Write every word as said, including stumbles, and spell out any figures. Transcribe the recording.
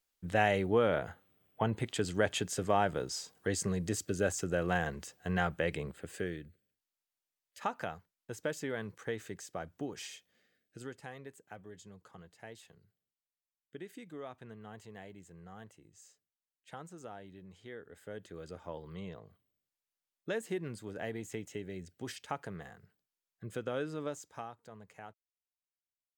They were. One pictures wretched survivors, recently dispossessed of their land and now begging for food. Tucker, especially when prefixed by bush, has retained its Aboriginal connotation. But if you grew up in the nineteen eighties and nineties, chances are you didn't hear it referred to as a whole meal. Les Hiddens was A B C T V's Bush Tucker Man, and for those of us parked on the couch